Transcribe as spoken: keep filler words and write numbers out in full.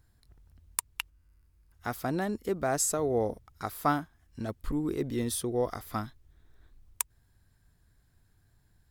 Afanan ebaasa wɔ afa na puw ebien nso wɔ afa.